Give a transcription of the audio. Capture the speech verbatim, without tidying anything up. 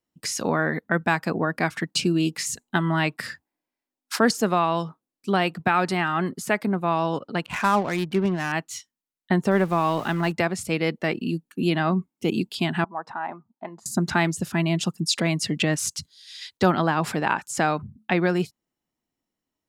or or back at work after two weeks, I'm like, first of all, like bow down. Second of all, like how are you doing that? And third of all, I'm like devastated that you, you know, that you can't have more time. And sometimes the financial constraints are just don't allow for that. So I really